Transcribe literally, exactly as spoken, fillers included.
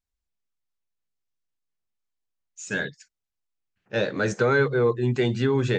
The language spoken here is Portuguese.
Certo. É, mas então eu, eu entendi o, gê-